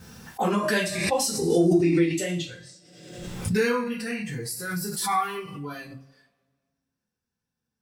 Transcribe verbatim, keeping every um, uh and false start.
are not going to be possible or will be really dangerous? They will be dangerous. There was a time when